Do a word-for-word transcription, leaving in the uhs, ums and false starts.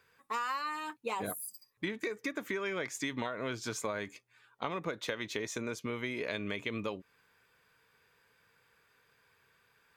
Ah, yes. Yeah. You get, get the feeling like Steve Martin was just like, I'm going to put Chevy Chase in this movie and make him the